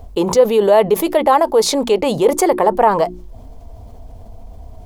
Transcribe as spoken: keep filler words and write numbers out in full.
இன்டர்வியூல டிஃபிகல்ட்டான கொஸ்டின் கேட்டு எரிச்சல கிளப்புறாங்க.